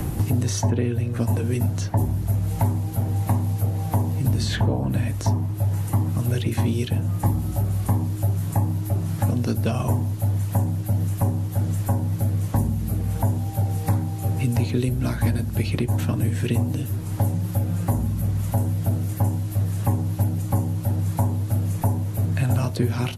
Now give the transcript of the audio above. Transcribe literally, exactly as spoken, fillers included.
in de streling van de wind, in de schoonheid van de rivieren, van de dauw, in de glimlach en het begrip van uw vrienden. En laat uw hart